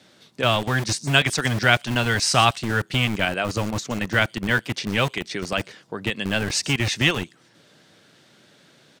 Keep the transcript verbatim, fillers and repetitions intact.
Uh, we're just Nuggets are going to draft another soft European guy. That was almost when they drafted Nurkic and Jokic. It was like we're getting another Skeetish Vili.